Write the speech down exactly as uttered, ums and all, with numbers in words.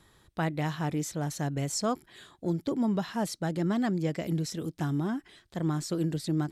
pada hari Selasa besok untuk membahas bagaimana menjaga industri utama, termasuk industri makanan